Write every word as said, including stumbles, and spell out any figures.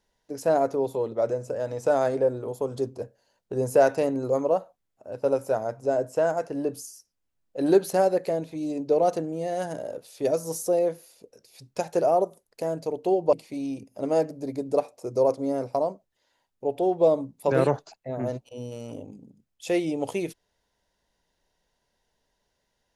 ساعة الوصول، بعدين سا يعني ساعة إلى الوصول جدة، بعدين ساعتين للعمرة، آه، ثلاث ساعات زائد ساعة اللبس. اللبس هذا كان في دورات المياه في عز الصيف، في تحت الأرض كانت رطوبة. في أنا ما أقدر قد رحت دورات مياه الحرم، رطوبة لا فظيعة رحت. مم. يعني، شيء مخيف.